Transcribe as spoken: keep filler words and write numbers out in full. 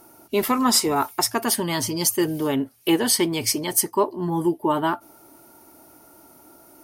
Informazioa askatasunean sinesten duen edozeinek sinatzeko modukoa da.